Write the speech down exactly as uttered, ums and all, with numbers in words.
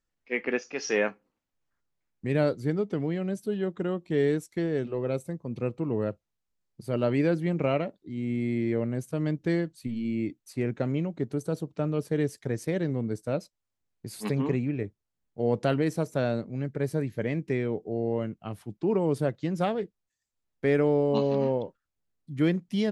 ¿Qué crees que sea? Mira, siéndote muy honesto, yo creo que es que lograste encontrar tu lugar. O sea, la vida es bien rara y honestamente, si, si el camino que tú estás optando a hacer es crecer en donde estás, eso está Ujú. increíble. O tal vez hasta una empresa diferente o, o en- a futuro, o sea, quién sabe. Ujú. Pero yo entiendo